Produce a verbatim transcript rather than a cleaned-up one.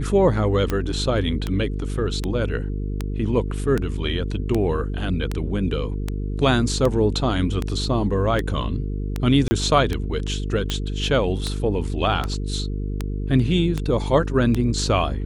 Before, however, deciding to make the first letter, he looked furtively at the door and at the window, glanced several times at the somber icon, on either side of which stretched shelves full of lasts, and heaved a heart-rending sigh.